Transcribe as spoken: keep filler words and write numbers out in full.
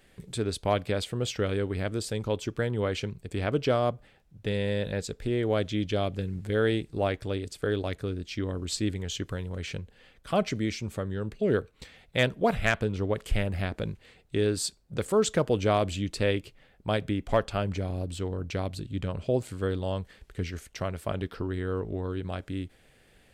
to this podcast from Australia, we have this thing called superannuation. If you have a job, then it's a P A Y G job, then very likely, it's very likely that you are receiving a superannuation contribution from your employer. And what happens or what can happen is the first couple jobs you take might be part-time jobs or jobs that you don't hold for very long because you're trying to find a career, or you might be